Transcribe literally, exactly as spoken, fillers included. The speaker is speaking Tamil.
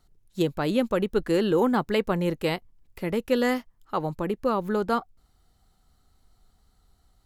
என் பையன் படிப்புக்கு லோன் அப்ளை பண்ணிருக்கேன், கிடைக்கல, அவன் படிப்பு அவ்ளோ தான்.